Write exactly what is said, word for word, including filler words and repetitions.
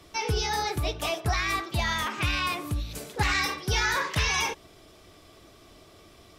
Music and clap your hands. Clap your hands.